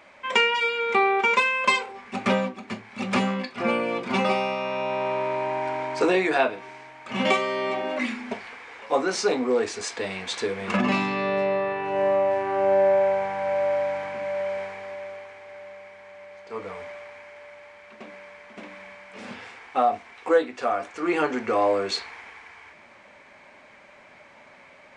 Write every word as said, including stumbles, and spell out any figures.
So there you have it. Well, this thing really sustains too. I mean, still going. Um, great guitar, three hundred dollars.